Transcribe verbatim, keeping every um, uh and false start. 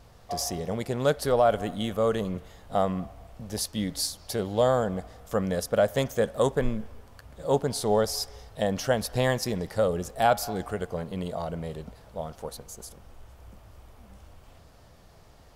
to see it. And we can look to a lot of the e-voting um, disputes to learn from this, but I think that open, open source and transparency in the code is absolutely critical in any automated law enforcement system.